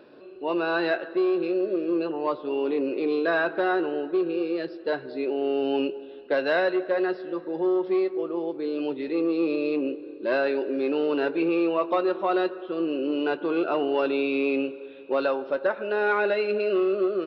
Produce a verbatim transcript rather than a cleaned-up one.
وما يأتيهم من رسول إلا كانوا به يستهزئون كذلك نسلكه في قلوب المجرمين لا يؤمنون به وقد خلت سنة الأولين ولو فتحنا عليهم